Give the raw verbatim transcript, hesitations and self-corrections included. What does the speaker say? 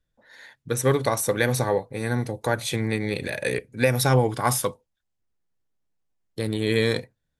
بس برضه بتعصب، لعبة صعبة يعني، أنا متوقعتش إن إن- لا، لعبة صعبة وبتعصب يعني.